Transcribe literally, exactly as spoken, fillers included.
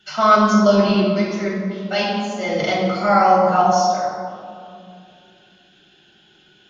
Hans Lodi, Richard Speidson and Karl Galster.